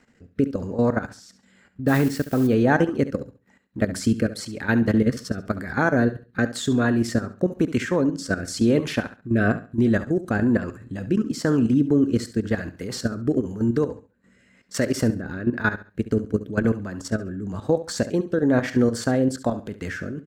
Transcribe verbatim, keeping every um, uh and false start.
pitong oras. Dahil sa pangyayaring ito, nagsikap si Andales sa pag-aaral at sumali sa kompetisyon sa siyensya na nilahukan ng labing isang libong estudyante sa buong mundo. Sa isandaan at pitungput walong bansang lumahok sa International Science Competition,